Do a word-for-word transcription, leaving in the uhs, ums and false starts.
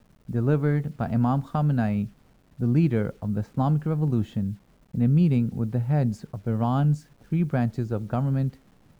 delivered by Imam Khamenei, the leader of the Islamic Revolution, in a meeting with the heads of Iran's three branches of government